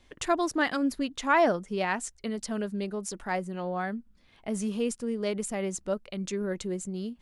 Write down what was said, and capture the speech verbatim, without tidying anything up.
"What troubles my own sweet child?" he asked, in a tone of mingled surprise and alarm, as he hastily laid aside his book and drew her to his knee.